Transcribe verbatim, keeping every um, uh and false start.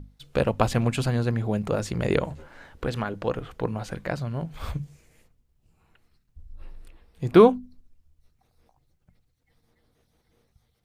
pero pasé muchos años de mi juventud así medio, pues mal por, por no hacer caso, ¿no? ¿Y tú?